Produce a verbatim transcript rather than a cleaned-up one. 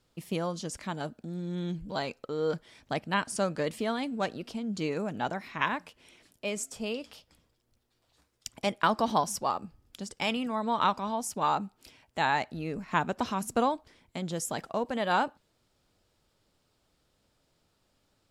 feel just kind of mm, like, ugh, like not so good feeling, what you can do, another hack, is take an alcohol swab, just any normal alcohol swab that you have at the hospital, and just like open it up